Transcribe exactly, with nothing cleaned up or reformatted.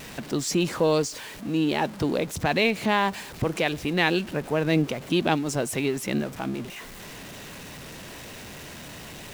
a tus hijos ni a tu expareja, porque al final recuerden que aquí vamos a seguir siendo familia.